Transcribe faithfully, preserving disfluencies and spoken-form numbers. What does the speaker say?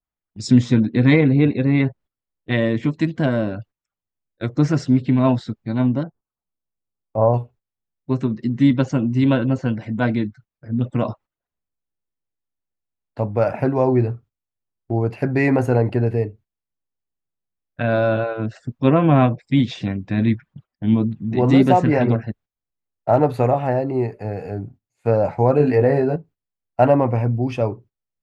بس مش القراية اللي هي القراية. آه شفت انت قصص ميكي ماوس والكلام ده؟ اه. كتب دي مثلا، دي مثلا بحبها جدا، بحب اقراها. طب حلو قوي ده. وبتحب ايه مثلا كده تاني؟ آه في القراءة ما فيش يعني تقريبا. هم دي, والله دي بس صعب الحاجة يعني. الوحيدة. انا بصراحة يعني آه، آه، في حوار القراية ده انا ما بحبوش قوي.